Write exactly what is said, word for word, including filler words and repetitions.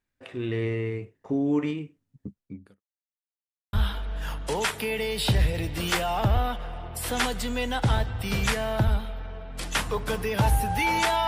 le curi. ओ केड़े शहर दिया समझ में न आती या ओ कदे हस दिया।